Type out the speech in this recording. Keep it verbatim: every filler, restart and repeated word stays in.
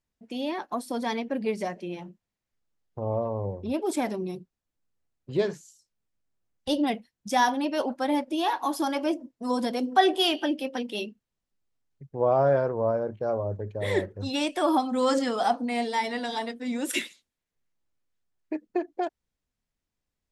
ती है और सो जाने पर गिर जाती है। हाँ। ये पूछा है तुमने। यस। एक मिनट, जागने पे ऊपर रहती है और सोने पे वो हो जाते हैं, पलके पलके पलके। वाह यार, वाह यार, क्या बात है, क्या बात है। ये तो हम रोज अपने लाइनर लगाने पे यूज करते